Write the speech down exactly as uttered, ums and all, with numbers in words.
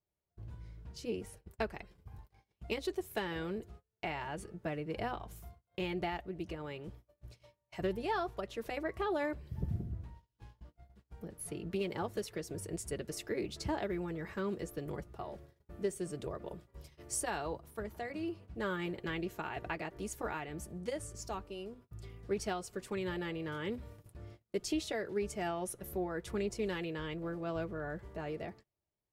Jeez. Okay. Answer the phone as Buddy the Elf. And that would be going, Heather the Elf, what's your favorite color? Let's see. Be an elf this Christmas instead of a Scrooge. Tell everyone your home is the North Pole. This is adorable. So for thirty-nine ninety-five, I got these four items. This stocking retails for twenty-nine ninety-nine. The t-shirt retails for twenty-two ninety-nine. We're well over our value there.